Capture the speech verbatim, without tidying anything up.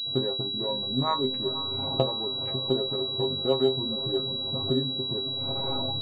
определенные навыки работы с стрессором, даже это интересно. В принципе,